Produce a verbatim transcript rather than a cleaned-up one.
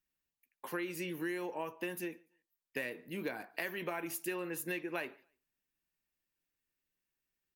crazy, real, authentic, that you got everybody stealing this nigga. Like,